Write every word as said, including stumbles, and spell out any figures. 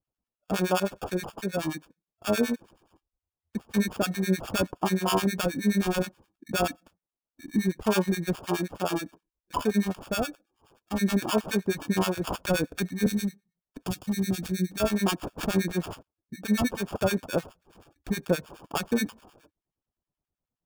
Allah Quran. Oh, if somebody said online that you know that you probably just aren't out, couldn't have said, and then also there's no escape. It really, I can imagine, very much changes the mental state of people. I think